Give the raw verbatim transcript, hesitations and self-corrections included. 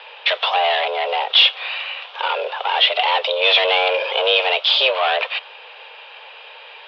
Your player in your niche. Um, allows you to add the username and even a keyword.